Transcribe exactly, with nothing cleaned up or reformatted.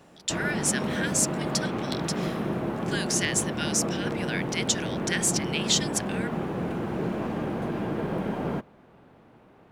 Tourism has quintupled. Luke says the most popular digital destinations are